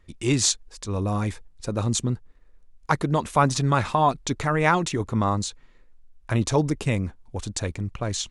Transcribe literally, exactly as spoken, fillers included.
"He is still alive," said the huntsman. "I could not find it in my heart to carry out your commands." And he told the king what had taken place.